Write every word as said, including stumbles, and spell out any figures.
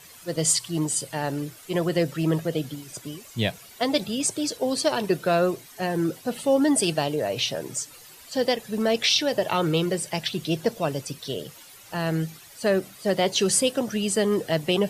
with the schemes, um, you know, with the agreement with the D S Ps. Yeah. And the D S Ps also undergo um, performance evaluations so that we make sure that our members actually get the quality care. Um, so, so that's your second reason, uh, benefit.